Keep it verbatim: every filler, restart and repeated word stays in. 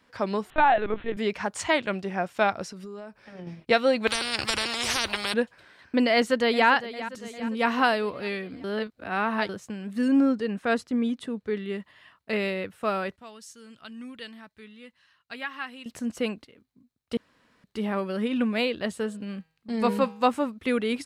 kommet før, eller hvorfor vi ikke har talt om det her før, og så videre. Mm. Jeg ved ikke, hvordan, hvordan I har det med det. Men altså, da jeg, altså, da jeg, altså, da jeg, jeg har jo øh, jeg har sådan vidnet den første MeToo-bølge øh, for et par år siden, og nu den her bølge. Og jeg har hele tiden tænkt, det, det har jo været helt normalt. Altså sådan, mm. hvorfor, hvorfor blev det ikke